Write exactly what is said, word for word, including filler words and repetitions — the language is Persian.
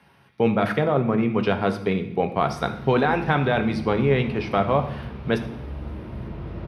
بمب‌افکن آلمانی مجهز به این بمب‌ها هستند. هلند هم در میزبانی این کشورها مثل